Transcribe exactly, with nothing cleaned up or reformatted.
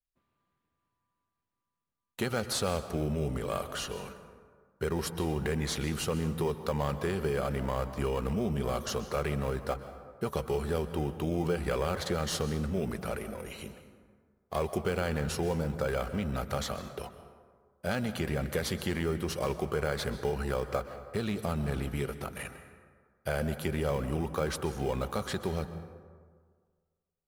Kevät saapuu Muumilaaksoon perustuu Dennis Leavesonin tuottamaan T V-animaatioon Muumilaakson tarinoita, joka pohjautuu Tuve ja Lars Janssonin muumitarinoihin. Alkuperäinen suomentaja Minna Tasanto. Äänikirjan käsikirjoitus alkuperäisen pohjalta Heli Anneli Virtanen. Äänikirja on julkaistu vuonna kaksituhatta.